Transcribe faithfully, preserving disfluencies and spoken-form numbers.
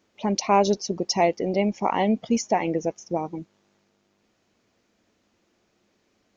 Plantage zugeteilt, in dem vor allem Priester eingesetzt waren.